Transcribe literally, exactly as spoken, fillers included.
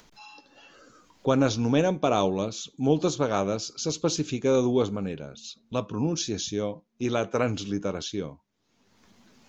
Quan es numeren paraules, moltes vegades s'especifica de dues maneres: la pronunciació i la transliteració.